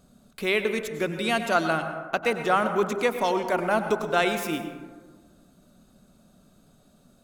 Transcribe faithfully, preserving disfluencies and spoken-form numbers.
ਖੇਡ ਵਿੱਚ ਗੰਦੀਆਂ ਚਾਲਾਂ ਅਤੇ ਜਾਣਬੁੱਝ ਕੇ ਫਾਉਲ ਕਰਨਾ ਦੁਖਦਾਈ ਸੀ।